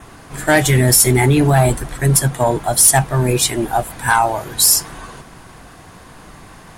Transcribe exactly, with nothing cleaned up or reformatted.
prejudice in any way the principle of separation of powers.